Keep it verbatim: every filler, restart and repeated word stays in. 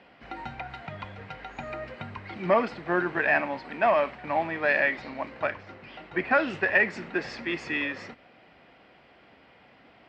Most vertebrate animals we know of can only lay eggs in one place. Because the eggs of this species